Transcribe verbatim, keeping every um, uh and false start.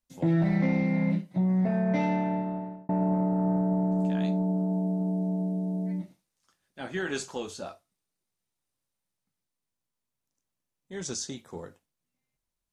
Okay. Now here it is close up. Here's a C chord.